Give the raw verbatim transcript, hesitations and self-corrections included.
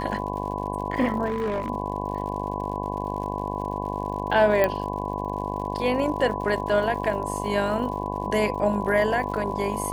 Muy bien. A ver, ¿quién interpretó la canción de Umbrella con Jay-Z